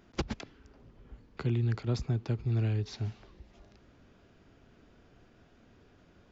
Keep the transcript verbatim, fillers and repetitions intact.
калина красная так не нравится